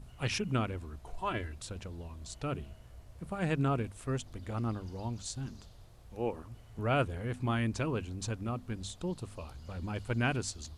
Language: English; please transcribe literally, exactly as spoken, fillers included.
I should not have required such a long study if I had not at first begun on a wrong scent, or rather if my intelligence had not been stultified by my fanaticism.